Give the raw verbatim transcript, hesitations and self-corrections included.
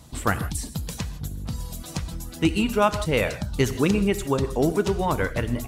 France. The E-drop Terre is winging its way over the water at an